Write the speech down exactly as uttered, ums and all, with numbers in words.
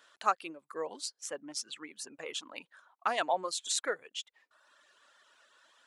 Talking of girls, said Missus Reeves impatiently, I am almost discouraged.